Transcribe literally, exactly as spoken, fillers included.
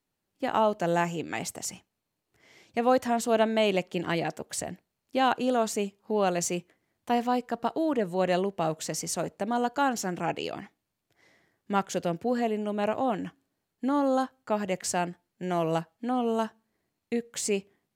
ja auta lähimmäistäsi. Ja voithan suoda meillekin ajatuksen. Jaa ilosi, huolesi tai vaikkapa uuden vuoden lupauksesi soittamalla Kansanradioon. Maksuton puhelinnumero on nolla kahdeksan nolla nolla yksi